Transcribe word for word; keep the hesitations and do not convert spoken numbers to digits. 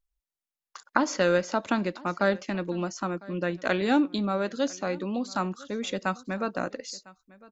ასევე, საფრანგეთმა გაერთიანებულმა სამეფომ და იტალიამ იმავე დღეს საიდუმლო სამმხრივი შეთანხმება დადეს.